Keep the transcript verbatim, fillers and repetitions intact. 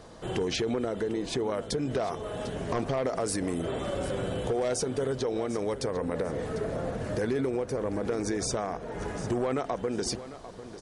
to she muna gani cewa tun da an fara azumi kowa ya san darajar wannan watan Ramadan, dalilin watan Ramadan zai sa duk wani abin da